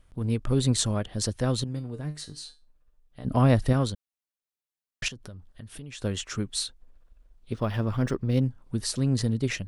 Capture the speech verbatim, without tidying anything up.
when the opposing side has a thousand men with axes, and I a thousand, rush at them and finish those troops. If I have a hundred men with slings in addition,